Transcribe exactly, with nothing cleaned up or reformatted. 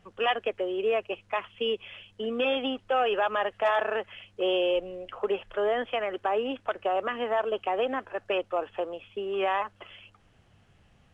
ejemplar que te diría que es casi inédito y va a marcar eh, jurisprudencia en el país, porque además de darle cadena perpetua al femicida,